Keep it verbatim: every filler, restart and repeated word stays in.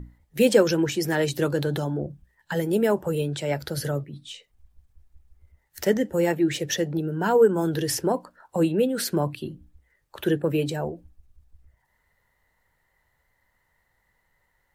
Wiedział, że musi znaleźć drogę do domu, ale nie miał pojęcia, jak to zrobić. Wtedy pojawił się przed nim mały, mądry smok o imieniu Smoki, który powiedział: